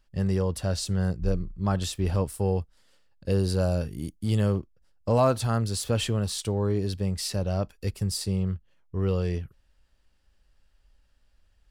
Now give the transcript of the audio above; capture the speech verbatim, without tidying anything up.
in the Old Testament that might just be helpful is, uh, you know, a lot of times, especially when a story is being set up, it can seem really